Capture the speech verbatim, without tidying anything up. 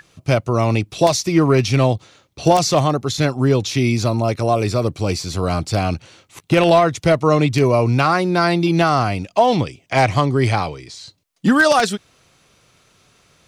pepperoni plus the original plus one hundred percent real cheese, unlike a lot of these other places around town. Get a large pepperoni duo, nine ninety-nine, only at Hungry Howie's. You realize we